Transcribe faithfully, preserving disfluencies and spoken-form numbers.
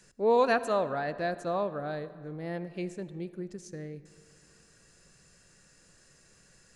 Oh, that's all right, that's all right, the man hastened meekly to say.